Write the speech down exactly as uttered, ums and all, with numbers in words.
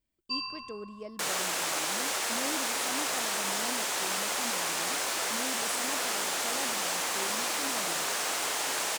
Equatorial ಬೆಳೆಗಳನ್ನು ಮೂರು ಸಮತಲದ ಮೇಲಕ್ಕೆ ಮುಖ ಮಾಡಿ, ಮೂರು ಸಮತಲದ ಕೆಳಭಾಗಕ್ಕೆ ಮುಖ ಮಾಡಿ.